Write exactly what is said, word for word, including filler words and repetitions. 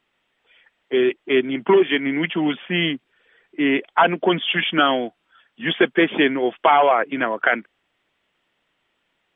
uh, an implosion in which we will see uh, unconstitutional usurpation of power in our country.